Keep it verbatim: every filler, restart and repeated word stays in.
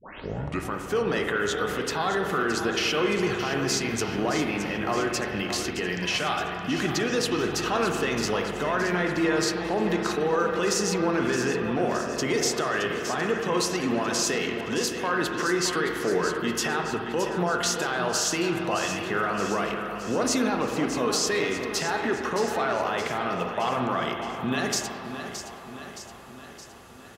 Different filmmakers are photographers that show you behind the scenes of lighting and other techniques to getting the shot. You can do this with a ton of things like garden ideas, home decor, places you want to visit, and more. To get started, find a post that you want to save. This part is pretty straightforward. You tap the bookmark style save button here on the right. Once you have a few posts saved, tap your profile icon on the bottom right. Next,